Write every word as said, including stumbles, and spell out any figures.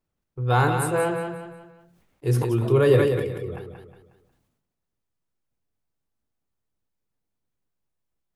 Danza, escultura y arquitectura.